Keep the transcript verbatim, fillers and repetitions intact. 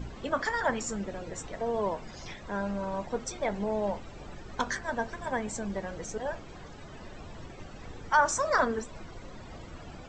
今カナダに住んでるんですけど、あのこっちでも、あ、カナダ、カナダに住んでるんです。あ、そうなんです。